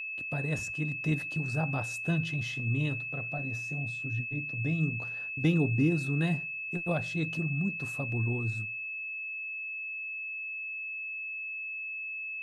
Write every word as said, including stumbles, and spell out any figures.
que parece que ele teve que usar bastante enchimento para parecer um sujeito bem, bem obeso, né? Eu achei aquilo muito fabuloso.